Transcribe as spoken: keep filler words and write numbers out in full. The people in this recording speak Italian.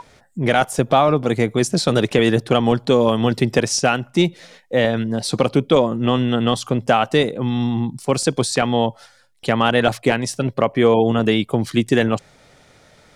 Grazie Paolo, perché queste sono delle chiavi di lettura molto, molto interessanti, ehm, soprattutto non, non scontate. Um, forse possiamo chiamare l'Afghanistan proprio uno dei conflitti del nostro